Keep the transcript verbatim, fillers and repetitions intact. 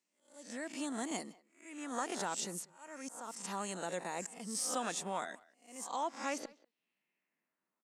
like European linen, premium luggage options, powdery soft Italian leather bags, and so much more. And it's all priced